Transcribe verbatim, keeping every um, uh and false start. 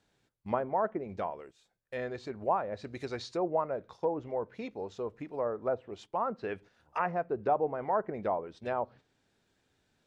my marketing dollars. And they said, why? I said, because I still want to close more people. So if people are less responsive, I have to double my marketing dollars. Now,